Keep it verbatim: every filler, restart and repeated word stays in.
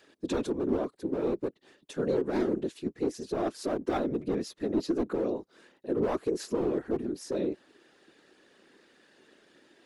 The gentleman walked away, but turning around a few paces off, saw Diamond give his penny to the girl, and walking slower, heard him say,